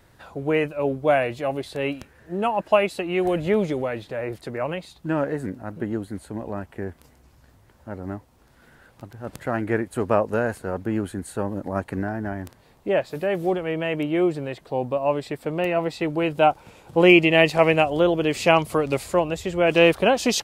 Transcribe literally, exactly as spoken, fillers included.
with a wedge. Obviously, not a place that you would use your wedge, Dave, to be honest. No, it isn't. I'd be using something like a, I don't know, I'd, I'd try and get it to about there, so I'd be using something like a nine iron. Yeah, so Dave wouldn't be maybe using this club, but obviously for me, obviously with that leading edge, having that little bit of chamfer at the front, this is where Dave can actually